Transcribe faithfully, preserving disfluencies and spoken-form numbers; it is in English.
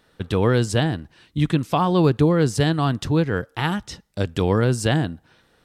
Adora Zen. You can follow Adora Zen on Twitter at Adora Zen.